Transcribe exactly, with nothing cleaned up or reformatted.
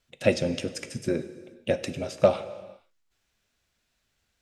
体調に気をつけつつやっていきますか。